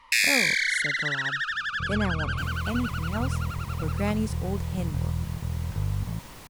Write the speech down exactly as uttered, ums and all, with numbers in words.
Oh, said the lad, then I won't have anything else but Granny's old hen book.